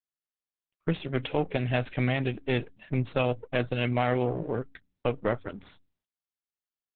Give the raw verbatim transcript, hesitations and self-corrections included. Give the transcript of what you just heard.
Christopher Tolkien has commended it himself as an admirable work of reference.